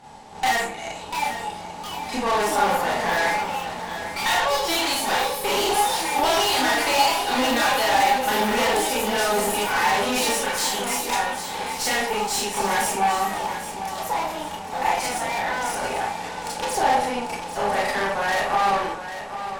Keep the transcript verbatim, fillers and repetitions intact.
every day. People always tell me like her. I don't think it's my face. Well, me and my face. I mean, not that I, my realistic nose and eye. It's just my cheeks. Yeah. She has big cheeks and are small. So I think I just like her. So yeah. That's what I think. I like her, but um.